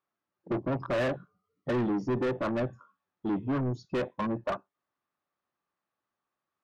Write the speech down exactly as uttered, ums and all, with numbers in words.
Au contraire, elle les aidait à mettre les vieux mousquets en état.